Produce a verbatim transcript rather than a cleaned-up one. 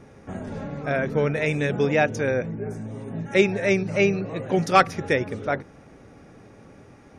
Uh, gewoon één uh, biljet, uh, één, één, één contract getekend.